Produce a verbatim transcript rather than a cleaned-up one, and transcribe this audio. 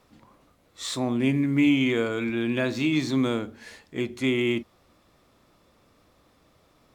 son ennemi, euh, le nazisme, était